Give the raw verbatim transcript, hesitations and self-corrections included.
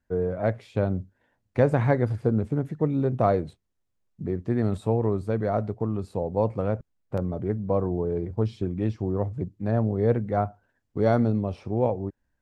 اكشن، كذا حاجه في الفيلم. الفيلم فيه كل اللي انت عايزه. بيبتدي من صغره وازاي بيعدي كل الصعوبات لغايه لما بيكبر ويخش الجيش ويروح فيتنام ويرجع ويعمل مشروع